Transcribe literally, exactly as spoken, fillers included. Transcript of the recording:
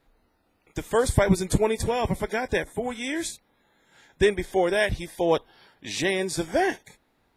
The first fight was in twenty twelve. I forgot that. Four years? Then before that, he fought Jan Zivek.